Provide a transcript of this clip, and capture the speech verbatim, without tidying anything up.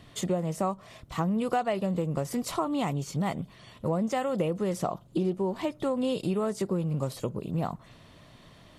주변에서 방류가 발견된 것은 처음이 아니지만 원자로 내부에서 일부 활동이 이루어지고 있는 것으로 보이며